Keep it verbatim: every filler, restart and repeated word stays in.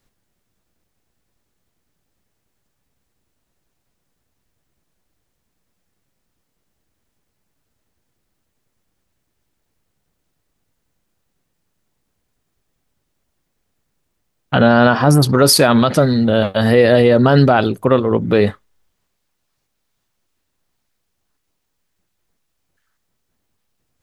انا انا حاسس بروسيا عامه. آه، هي هي منبع الكره الاوروبيه.